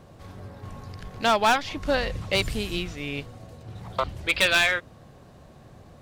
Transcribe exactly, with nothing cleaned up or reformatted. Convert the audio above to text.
No, why don't you put A P easy? Because I